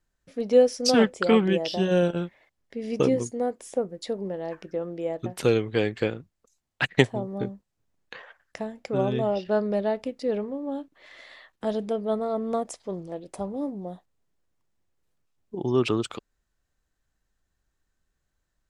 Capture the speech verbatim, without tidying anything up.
Videosunu at Çok ya bir komik ara. ya. Bir Tamam. videosunu atsana. Çok merak ediyorum bir ara. Atarım kanka. Tamam. Kanki Ay. valla ben merak ediyorum ama arada bana anlat bunları, tamam mı? Olur olur.